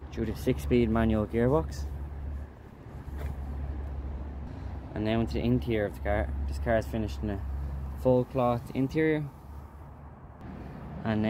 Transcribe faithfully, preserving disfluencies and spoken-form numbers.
due to six-speed manual gearbox. And now into the interior of the car. This car is finished in a full cloth interior. And now